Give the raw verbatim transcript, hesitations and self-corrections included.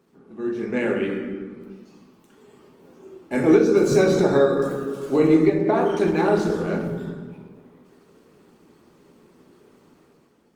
the Virgin Mary. And Elizabeth says to her, when you get back to Nazareth,